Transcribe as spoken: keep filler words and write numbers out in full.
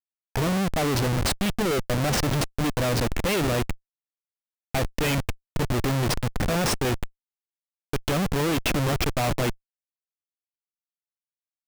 I don't know if I was a speaker or if I messaged somebody, but I was like, hey, like, I think what we're doing is fantastic, but don't worry too much about, like,